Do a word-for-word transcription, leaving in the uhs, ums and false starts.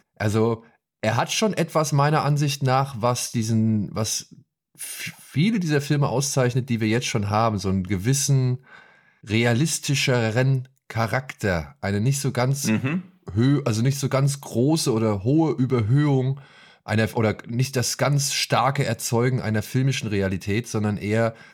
Also er hat schon etwas meiner Ansicht nach, was diesen, was viele dieser Filme auszeichnet, die wir jetzt schon haben, so einen gewissen realistischeren Charakter, eine nicht so ganz mhm. hö- also nicht so ganz große oder hohe Überhöhung einer, oder nicht das ganz starke Erzeugen einer filmischen Realität, sondern eher